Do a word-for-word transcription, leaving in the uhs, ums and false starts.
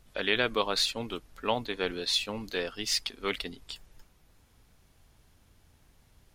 à l'élaboration de plans d'évaluation des risques volcaniques.